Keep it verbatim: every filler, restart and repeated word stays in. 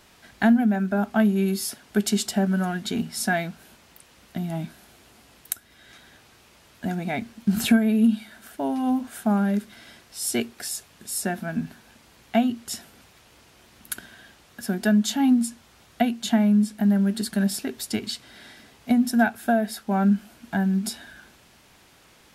And remember, I use British terminology, so, you know, there we go. Three, four, five, six, seven, eight. So we've done chains, eight chains, and then we're just going to slip stitch into that first one and